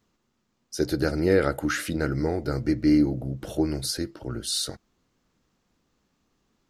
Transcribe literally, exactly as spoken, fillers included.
Cette dernière accouche finalement d'un bébé au goût prononcé pour le sang.